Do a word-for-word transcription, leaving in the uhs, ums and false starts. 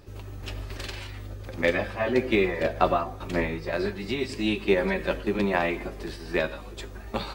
मेरा ख्याल है कि अब आप हमें इजाजत दीजिए, इसलिए कि हमें तकरीबन यहाँ एक हफ्ते से ज्यादा हो चुका है।